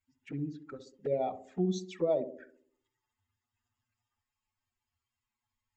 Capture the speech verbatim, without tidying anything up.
strings because they are full stripe.